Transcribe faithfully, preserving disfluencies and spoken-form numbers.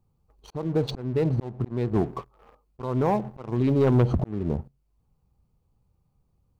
Són descendents del primer duc, però no per línia masculina.